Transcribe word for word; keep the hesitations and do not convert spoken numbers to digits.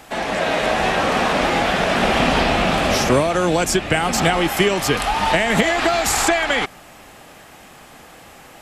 Schroeder lets it bounce. Now he fields it. And here goes Sammy.